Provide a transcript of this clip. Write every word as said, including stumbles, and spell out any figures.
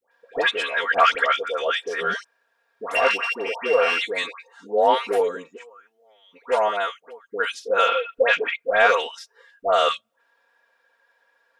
Imagine they were talking about the lightsaber. God, you can long for and enjoy drawn out, uh, epic battles. Uh,